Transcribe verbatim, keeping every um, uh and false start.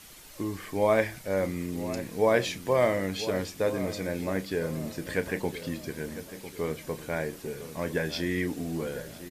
Ouf, ouais. Euh, ouais, je suis pas un, je suis à un stade émotionnellement que euh, c'est très très compliqué, je dirais. Je suis pas, je suis pas prêt à être euh, engagé ou euh,